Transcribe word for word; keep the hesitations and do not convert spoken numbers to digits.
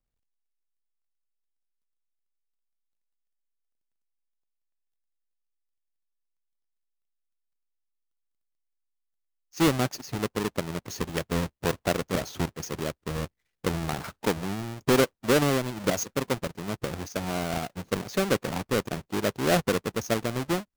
Sí, es más accesible por el camino que sería por, por carretera sur, que sería por el más común. Pero bueno, Dani, gracias por compartirnos toda esa información. De que vas a poder tranquila tu vida. Espero que te salga muy bien.